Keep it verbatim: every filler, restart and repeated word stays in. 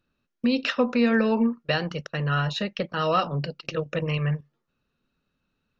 Mikrobiologen werden die Drainage genauer unter die Lupe nehmen.